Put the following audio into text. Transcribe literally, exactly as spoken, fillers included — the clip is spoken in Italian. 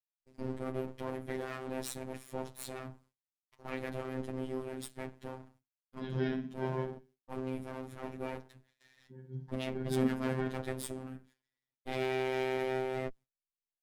Un prodotto è vegano deve essere per forza obbligatoriamente migliore rispetto a un prodotto onnivoro, fra virgolette. Quindi bisogna fare molta attenzione. E